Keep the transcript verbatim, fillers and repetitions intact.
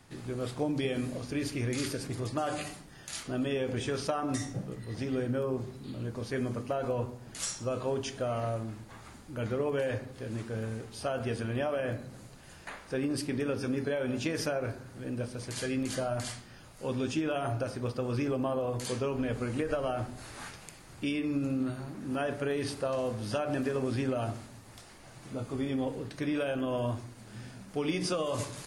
S kombijem avstrijskih registrskih označb na mejo je prišel sam, vozilo je imel neko osebno prtlago, dva kovčka garderobe ter nekaj sadje, zelenjave. Carinskim delavcem ni prijavil ničesar, vendar sta se carinika odločila, da si bosta vozilo malo podrobneje pregledala in najprej sta v zadnjem delu vozila, lahko vidimo, odkrila eno polico,